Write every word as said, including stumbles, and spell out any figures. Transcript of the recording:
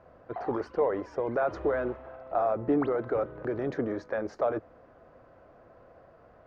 to the story. So that's when uh, Beanbird got, got introduced and started